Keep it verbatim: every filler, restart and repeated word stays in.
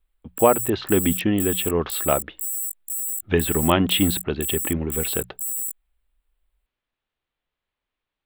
poarte slăbiciunile celor slabi. Vezi Romani cincisprezece, primul verset.